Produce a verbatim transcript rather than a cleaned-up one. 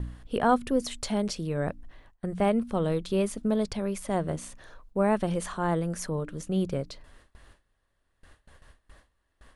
He afterwards returned to Europe and then followed years of military service wherever his hireling sword was needed.